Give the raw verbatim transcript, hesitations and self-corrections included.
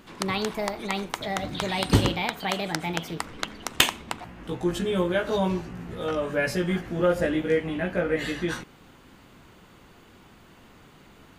Ninth ninth जुलाई की date है, Friday बनता है नेक्स्ट वीक। तो कुछ नहीं हो गया तो हम वैसे भी पूरा सेलिब्रेट नहीं ना कर रहे हैं क्योंकि